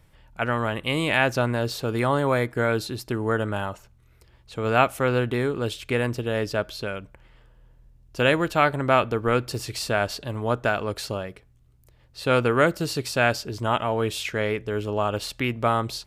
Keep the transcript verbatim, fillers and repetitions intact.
I don't run any ads on this, so the only way it grows is through word of mouth. So without further ado, let's get into today's episode. Today we're talking about the road to success and what that looks like. So the road to success is not always straight. There's a lot of speed bumps.